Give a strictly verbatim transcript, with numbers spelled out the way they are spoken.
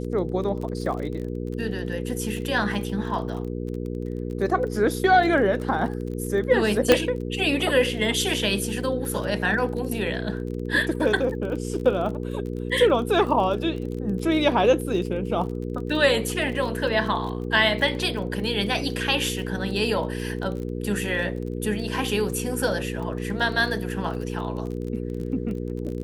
这种波动好小一点。对对对，这其实这样还挺好的。对，他们只是需要一个人谈，随便谁。对，其实至于这个人是谁，其实都无所谓，反正都是工具人。对对对，是的，这种最好，就你注意力还在自己身上。对，确实这种特别好。哎，但是这种肯定人家一开始可能也有，呃，就是就是一开始也有青涩的时候，只是慢慢的就成老油条了。